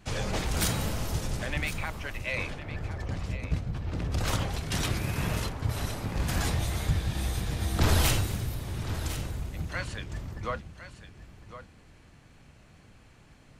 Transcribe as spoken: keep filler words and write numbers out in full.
Enemy captured A. Enemy captured A. Impressive. Good. Impressive. Good.